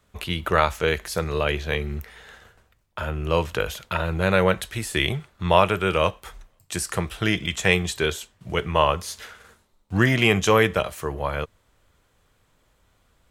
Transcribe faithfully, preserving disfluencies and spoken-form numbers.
key graphics and lighting, and loved it. And then I went to P C, modded it up, just completely changed it with mods. Really enjoyed that for a while.